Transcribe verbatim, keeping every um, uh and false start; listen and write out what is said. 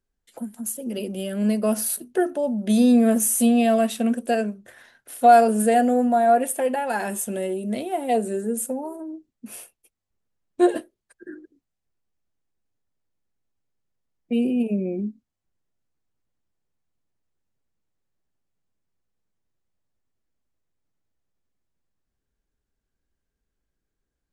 Contar um segredo. E é um negócio super bobinho, assim, ela achando que tá fazendo o maior estardalhaço, né? E nem é, às vezes é só. um- Sim.